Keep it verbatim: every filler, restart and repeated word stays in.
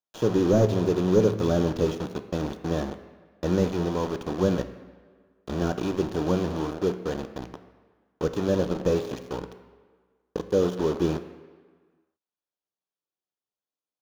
She'll be right in getting rid of the lamentations of famous men, and making them over to women, and not even to women who are good for anything, or to men of a baser sort, but those who are being